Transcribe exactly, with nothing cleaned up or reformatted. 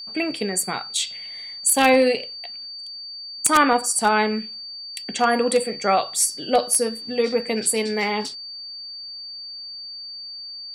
blinking as much. So time after time, trying all different drops, lots of lubricants in there.